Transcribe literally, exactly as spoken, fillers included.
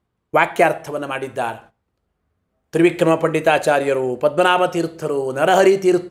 ವಾಕ್ಯಾರ್ಥವನ್ನು ಮಾಡಿದ್ದಾರೆ. ತ್ರಿವಿಕ್ರಮ ಪಂಡಿತಾಚಾರ್ಯರು, ಪದ್ಮನಾಭ ತೀರ್ಥರು, ನರಹರಿ ತೀರ್ಥರು